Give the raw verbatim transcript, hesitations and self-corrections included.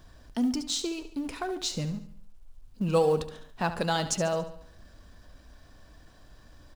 And did she encourage him? Lord, how can I tell?